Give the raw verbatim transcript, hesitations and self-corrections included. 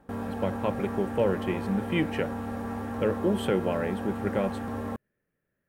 by public authorities in the future. There are also worries with regards